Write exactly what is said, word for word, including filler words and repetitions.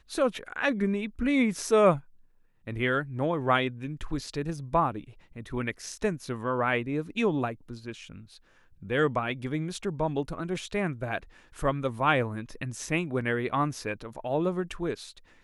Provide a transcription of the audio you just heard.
Such agony, please, sir." And here Noy writhed and twisted his body into an extensive variety of eel-like positions, thereby giving Mister Bumble to understand that, from the violent and sanguinary onset of Oliver Twist,